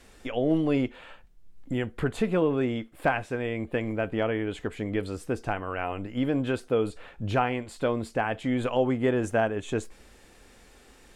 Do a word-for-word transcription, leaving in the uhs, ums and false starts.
The only, you know, particularly fascinating thing that the audio description gives us this time around, even just those giant stone statues, all we get is that it's just